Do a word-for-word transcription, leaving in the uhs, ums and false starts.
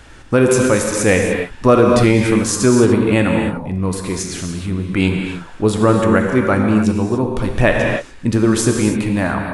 Let it suffice to say, blood obtained from a still-living animal, in most cases from a human being, was run directly by means of a little pipette into the recipient canal.